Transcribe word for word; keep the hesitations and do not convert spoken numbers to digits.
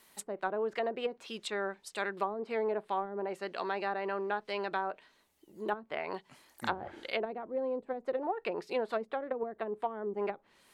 I thought I was going to be a teacher, started volunteering at a farm, and I said, oh, my God, I know nothing about nothing. Uh, and I got really interested in working. You know, so I started to work on farms and got